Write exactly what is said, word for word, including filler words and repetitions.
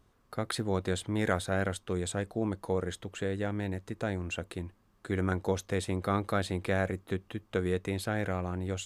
Kaksivuotias Mira sairastui ja sai kuumekouristuksia ja menetti tajunsakin. Kylmän kosteisiin kankaisiin kääritty tyttö vietiin sairaalaan, jossa